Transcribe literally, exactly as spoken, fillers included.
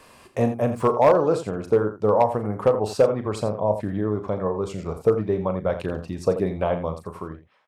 And and for our listeners, they're they're offering an incredible seventy percent off your yearly plan to our listeners with a thirty-day money-back guarantee. It's like getting nine months for free.